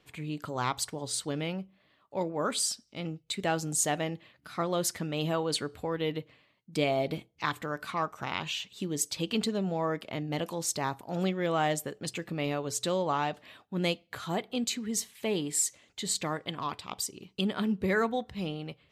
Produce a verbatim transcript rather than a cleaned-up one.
after he collapsed while swimming. Or worse, in two thousand seven, Carlos Camejo was reported dead after a car crash. He was taken to the morgue and medical staff only realized that Mister Camejo was still alive when they cut into his face to start an autopsy. In unbearable pain,